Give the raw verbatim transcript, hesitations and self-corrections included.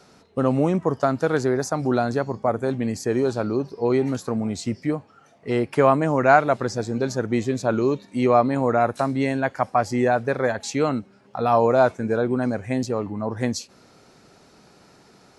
Bueno, muy importante recibir esta ambulancia por parte del Ministerio de Salud hoy en nuestro municipio, eh, que va a mejorar la prestación del servicio en salud y va a mejorar también la capacidad de reacción a la hora de atender alguna emergencia o alguna urgencia.